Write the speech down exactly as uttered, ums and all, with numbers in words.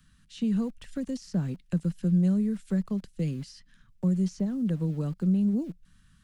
She hoped for the sight of a familiar freckled face or the sound of a welcoming whoop.